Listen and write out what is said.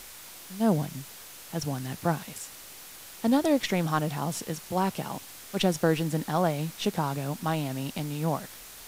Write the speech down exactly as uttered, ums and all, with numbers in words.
No one has won that prize. Another extreme haunted house is Blackout, which has versions in L A, Chicago, Miami, and New York.